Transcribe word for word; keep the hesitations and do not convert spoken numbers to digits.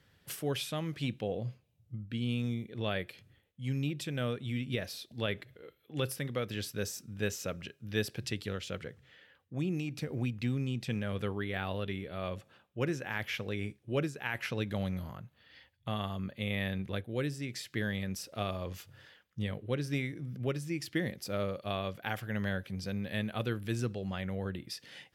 for some people, being like, you need to know you yes like let's think about just this this subject this particular subject. We need to we do need to know the reality of what is actually what is actually going on, um and like what is the experience of you know what is the what is the experience of, of African Americans and and other visible minorities.